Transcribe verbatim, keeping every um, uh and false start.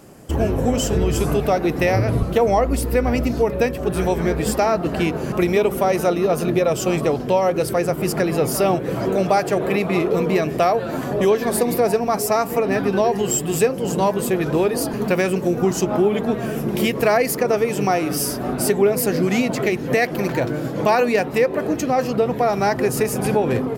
Concurso no Instituto Água e Terra, que é um órgão extremamente importante para o desenvolvimento do Estado, que primeiro faz as liberações de outorgas, faz a fiscalização, combate ao crime ambiental, e hoje nós estamos trazendo uma safra, né, de novos, duzentos novos servidores, através de um concurso público, que traz cada vez mais segurança jurídica e técnica para o I A T, para continuar ajudando o Paraná a crescer e se desenvolver.